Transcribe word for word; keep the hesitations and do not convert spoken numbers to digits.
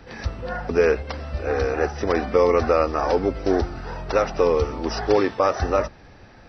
Ode recimo iz Beograda na obuku, zašto u školi pasa, zašto